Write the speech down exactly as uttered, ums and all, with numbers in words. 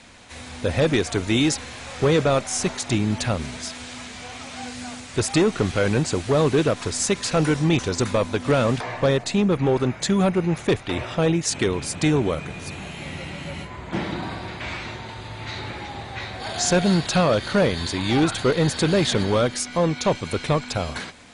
The heaviest of these weigh about sixteen tons. The steel components are welded up to six hundred meters above the ground by a team of more than two hundred fifty highly skilled steel workers. Seven tower cranes are used for installation works on top of the clock tower.